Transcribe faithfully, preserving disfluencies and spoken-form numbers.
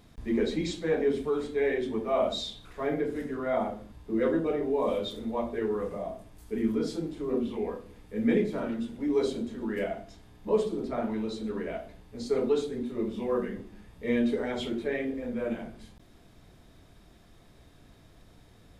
because he spent his first days with us trying to figure out who everybody was and what they were about. But he listened to absorb. And many times we listen to react. Most of the time we listen to react instead of listening to absorbing and to ascertain and then act.